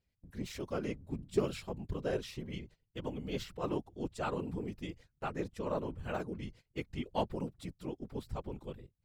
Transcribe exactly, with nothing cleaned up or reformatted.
গ্রীষ্মকালে গুজ্জর সম্প্রদায়ের শিবির এবং মেষপালক ও চারণভূমিতে তাদের চরানো ভেড়াগুলি একটি অপরূপ চিত্র উপস্থাপন করে।